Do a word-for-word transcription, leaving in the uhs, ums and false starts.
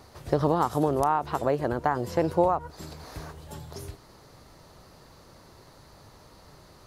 ซึ่งเขาหาข้อมูลว่าผักใบเขียวต่างๆเช่นพวก